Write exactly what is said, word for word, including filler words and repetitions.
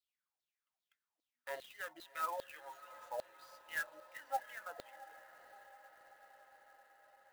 Elle suit un disparu durant son enfance et a donc désormais vingt-huit ans.